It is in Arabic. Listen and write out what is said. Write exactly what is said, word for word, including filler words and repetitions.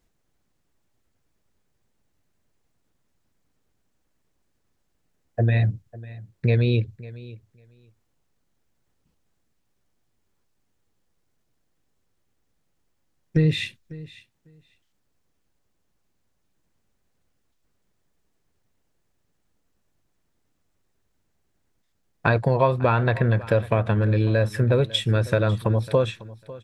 تمام تمام، جميل جميل جميل. ماشي ماشي ماشي. هيكون غصب عنك انك ترفع تمن السندوتش مثلا خمستاشر.